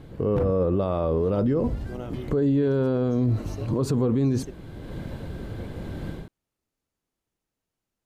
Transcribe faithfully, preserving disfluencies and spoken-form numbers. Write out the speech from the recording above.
la radio? Păi o să vorbim despre